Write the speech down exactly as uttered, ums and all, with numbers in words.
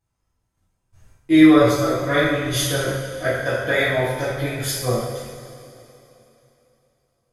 He was the Prime Minister at the time of the King's birth.